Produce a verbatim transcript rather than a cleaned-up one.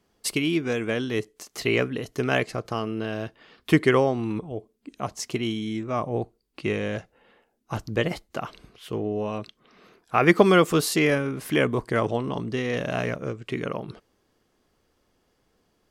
skriver väldigt trevligt. Det märks att han eh, tycker om och att skriva och eh, att berätta. Så ja, vi kommer att få se fler böcker av honom. Det är jag övertygad om.